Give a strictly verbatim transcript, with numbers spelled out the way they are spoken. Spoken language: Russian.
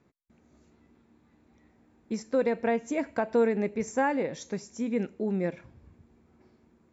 история про тех которые написали что стивен умер